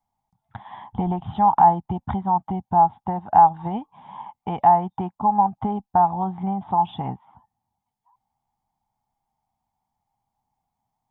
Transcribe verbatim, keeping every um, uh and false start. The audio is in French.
L'élection a été présentée par Steve Harvey et a été commentée par Roselyn Sanchez.